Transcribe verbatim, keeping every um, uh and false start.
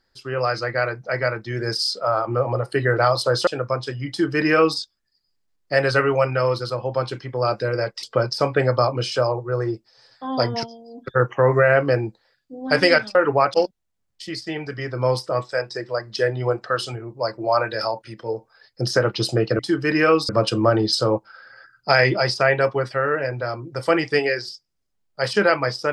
realized I gotta I gotta do this. Uh, I'm, I'm gonna figure it out. So I started a bunch of YouTube videos, and as everyone knows, there's a whole bunch of people out there that. But something about Michelle really oh. like her program, and wow. I think I started watching. She seemed to be the most authentic, like genuine person who like wanted to help people instead of just making two videos, a bunch of money. So I, I signed up with her, and um, the funny thing is, I should have my son.